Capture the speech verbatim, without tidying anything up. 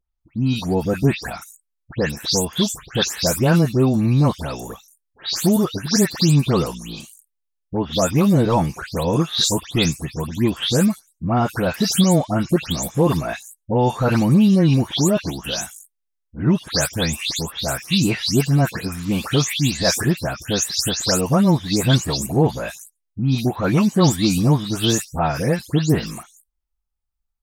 i głowę byka. W ten sposób przedstawiany był Minotaur, stwór z greckiej mitologii. Pozbawiony rąk tors, odcięty pod biustem, ma klasyczną antyczną formę o harmonijnej muskulaturze. Ludzka część postaci jest jednak w większości zakryta przez przeskalowaną zwierzęcą głowę i buchającą z jej nozdrzy parę czy dym.